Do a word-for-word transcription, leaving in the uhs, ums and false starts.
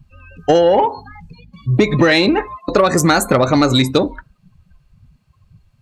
O Big Brain. No trabajes más, trabaja más listo.